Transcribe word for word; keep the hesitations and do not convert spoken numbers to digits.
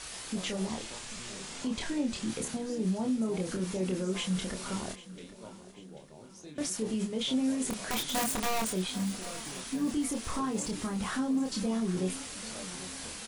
Eternity. Eternity is only one motive of their devotion to the cause. First, with these missionaries of Christian civilization, you will be surprised to find how much value they